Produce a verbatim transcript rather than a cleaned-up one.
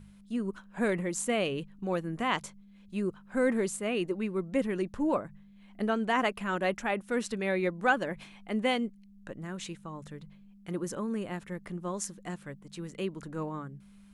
You heard her say more than that. You heard her say that we were bitterly poor, and on that account I tried first to marry your brother, and then—" But now she faltered, and it was only after a convulsive effort that she was able to go on.